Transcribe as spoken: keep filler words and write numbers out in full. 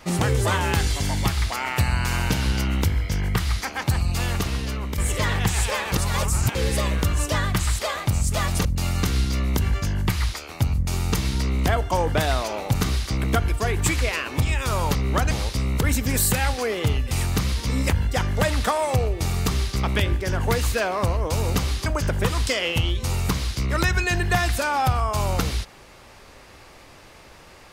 Taco Bell, Kentucky Fried Chicken, meow, running, greasy fish sandwich, yuck, yuck, Glencoe, a big and a whistle, and with the fiddle case, you're living in the dance hall.